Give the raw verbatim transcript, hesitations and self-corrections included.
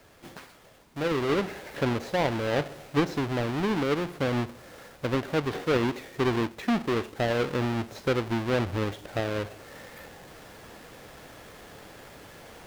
motor from the sawmill. This is my new motor from a thing called the Freight. It is a two horsepower instead of the one horsepower.